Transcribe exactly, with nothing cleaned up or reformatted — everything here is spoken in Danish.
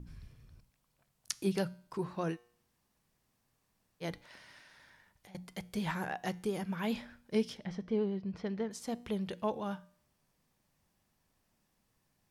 ikke at kunne holde, at, at, at, det, har, at det er mig, ikke? Altså det er jo en tendens til at blende over